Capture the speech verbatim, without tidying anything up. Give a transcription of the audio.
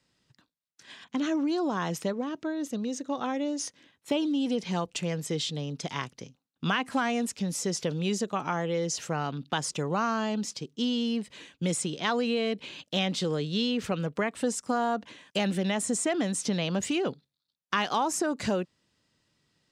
And I realized that rappers and musical artists, they needed help transitioning to acting. My clients consist of musical artists from Busta Rhymes to Eve, Missy Elliott, Angela Yee from The Breakfast Club, and Vanessa Simmons, to name a few. I also coach